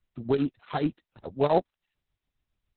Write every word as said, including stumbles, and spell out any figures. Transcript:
weight, height, well,